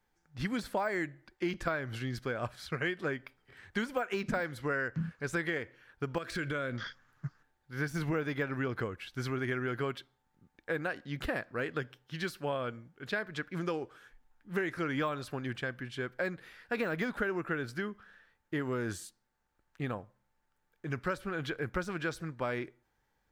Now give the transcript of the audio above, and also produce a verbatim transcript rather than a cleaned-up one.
he was fired eight times during these playoffs, right? Like, there was about eight times where it's like, okay, the Bucks are done. This is where they get a real coach. This is where they get a real coach. And not, you can't, right? Like, he just won a championship, even though very clearly Giannis won you a championship. And again, I give credit where credit's due. It was, you know, an impressive, impressive adjustment by